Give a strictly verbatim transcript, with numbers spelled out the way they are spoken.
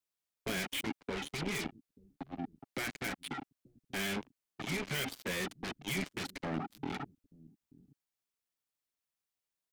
by actually quoting you. Back at you. And you have said that youth is currency.